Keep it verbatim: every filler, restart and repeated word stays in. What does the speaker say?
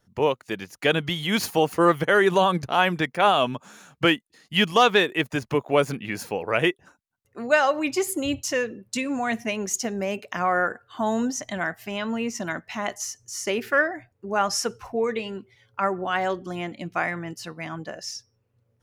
book that it's going to be useful for a very long time to come, but you'd love it if this book wasn't useful, right? Well, we just need to do more things to make our homes and our families and our pets safer while supporting our wildland environments around us.